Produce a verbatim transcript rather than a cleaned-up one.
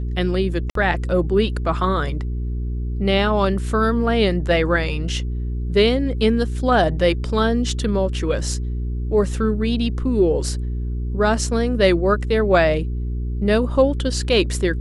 and leave a track oblique behind. Now on firm land they range, then in the flood they plunge tumultuous, or through reedy pools, rustling they work their way. No holt escapes their